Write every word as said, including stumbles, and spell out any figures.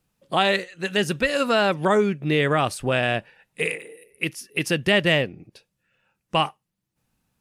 I th- there's a bit of a road near us where it, it's it's a dead end, but